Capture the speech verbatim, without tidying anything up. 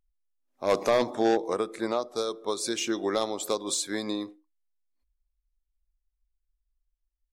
А там по рътлината пасеше голямо стадо свини.